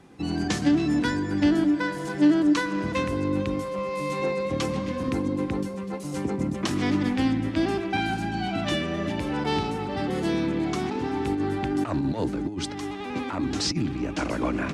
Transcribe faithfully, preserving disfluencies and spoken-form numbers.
Amb molt de gust, amb Sílvia Tarragona.